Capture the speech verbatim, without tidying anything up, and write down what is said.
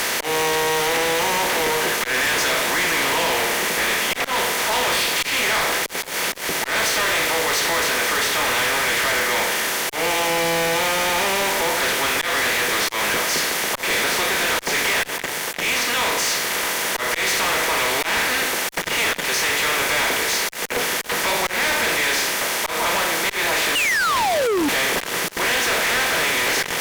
and it ends up really low. And if you don't polish key up, when I'm starting vocals chords in the first tone, I normally try to go, oh, because we're never going to hit those low notes. Okay, let's look at the notes again. These notes are based on upon a Latin hymn to Saint John the Baptist. But what happened is, I, I want maybe I should, okay, what ends up happening is,